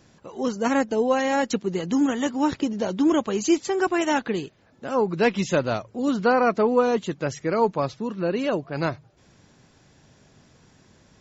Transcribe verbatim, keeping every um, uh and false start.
اوس دا راته ووایه چې په دې دومره لږ وخت کې د دومره پیسې څنګه پیدا کړې؟ دا اوږده کیسه ده. اوس دا راته ووایه چې تذکره او پاسپورت لري او که نه؟